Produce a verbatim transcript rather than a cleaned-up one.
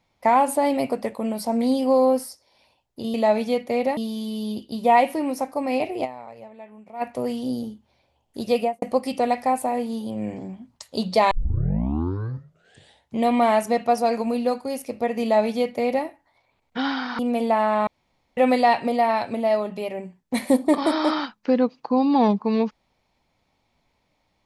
casa y me encontré con unos amigos y la billetera y, y ya ahí fuimos a comer y a, y a hablar un rato y, y llegué hace poquito a la casa y, y ya nomás me pasó algo muy loco y es que perdí la billetera y me la, pero me la, me la, me la devolvieron. ¡Ah! Pero ¿cómo? ¿Cómo?